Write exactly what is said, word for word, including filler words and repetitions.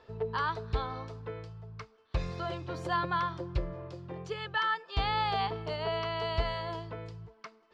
Aha, stojím tu sama, teba nie.